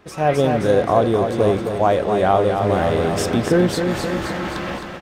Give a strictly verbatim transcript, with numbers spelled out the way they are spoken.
Just having the audio play quietly out of my speakers.